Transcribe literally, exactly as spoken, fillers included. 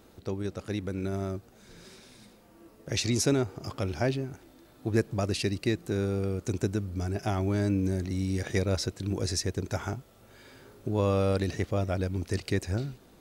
طويلة تقريبا عشرين سنة أقل حاجة، وبدأت بعض الشركات تنتدب معنا أعوان لحراسة المؤسسات متاعها وللحفاظ على ممتلكاتها